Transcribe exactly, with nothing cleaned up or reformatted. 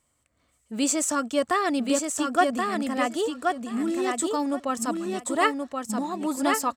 विशेषज्ञता अनि व्यक्तिगत ध्यानका लागि मूल्य चुकाउनुपर्छ भन्ने कुरा म बुझ्न सक्छु।